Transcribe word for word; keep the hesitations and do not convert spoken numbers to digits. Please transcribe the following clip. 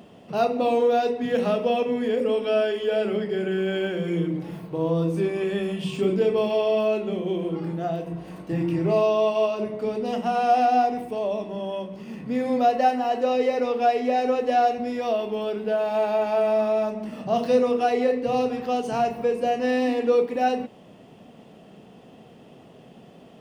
اما اومد بی هوا بوی رقیه رو گرفت، بازش شده با لکنت تکرار کنه حرفامو. می اومدن ادای رقیه رو در می آوردن. آخه رقیه تا میخواست حرف بزنه لکنت